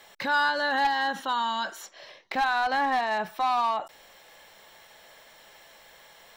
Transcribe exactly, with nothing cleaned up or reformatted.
Colour hair farts, colour hair farts.